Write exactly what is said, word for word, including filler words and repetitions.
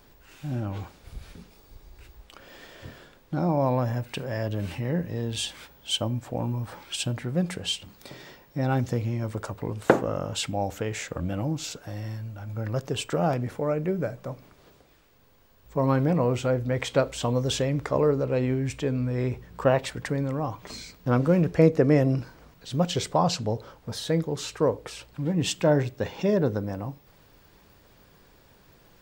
Now, now all I have to add in here is some form of center of interest. And I'm thinking of a couple of uh, small fish or minnows, and I'm going to let this dry before I do that though. For my minnows, I've mixed up some of the same color that I used in the cracks between the rocks. And I'm going to paint them in as much as possible with single strokes. I'm going to start at the head of the minnow